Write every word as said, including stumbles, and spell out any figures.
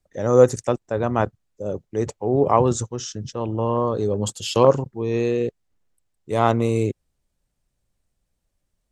يعني هو دلوقتي في ثالثة جامعة، آه، كلية حقوق، عاوز يخش إن شاء الله يبقى مستشار. ويعني